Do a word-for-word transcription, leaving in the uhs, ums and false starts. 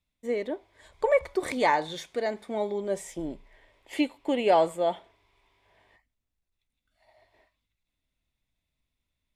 Dizer, como é que tu reages perante um aluno assim? Fico curiosa.